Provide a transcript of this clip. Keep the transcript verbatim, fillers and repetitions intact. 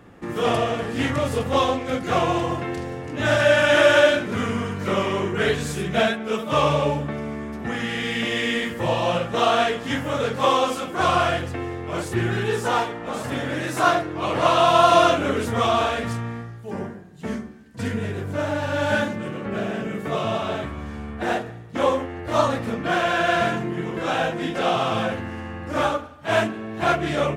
The heroes of long ago, men who courageously met the foe. We fought like you for the cause of right. Our spirit is high, our spirit is high, our honor is bright. For you, dear native land, let our banner fly. At your call and command, we will gladly die. Proud and happy our